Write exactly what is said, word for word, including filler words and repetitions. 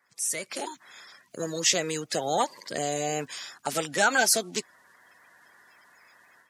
סקר, הם אמרו שהן מיותרות, אבל גם לעשות בדיקות,